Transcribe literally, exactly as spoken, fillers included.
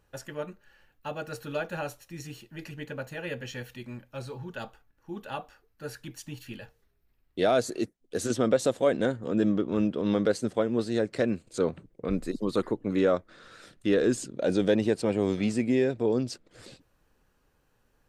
geworden. Aber dass du Leute hast, die sich wirklich mit der Materie beschäftigen, also Hut ab. Hut ab, das gibt's nicht viele. Ja, es, es ist mein bester Freund, ne? Und, den, und, und meinen besten Freund muss ich halt kennen. So. Und ich muss auch gucken, wie er, wie er ist. Also wenn ich jetzt zum Beispiel auf die Wiese gehe bei uns,